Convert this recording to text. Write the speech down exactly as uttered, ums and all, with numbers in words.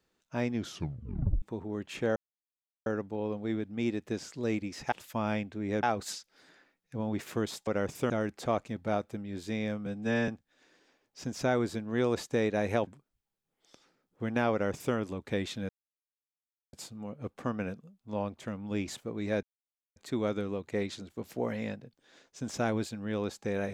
I knew some people who were charitable, and we would meet at this lady's house. Find we had a house, and when we first started talking about the museum, and then since I was in real estate, I helped. We're now at our third location. It's more a permanent long-term lease, but we had two other locations beforehand. Since I was in real estate, I